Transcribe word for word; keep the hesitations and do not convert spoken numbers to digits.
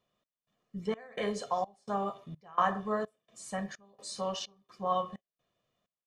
There is also Dodworth Central Social Club.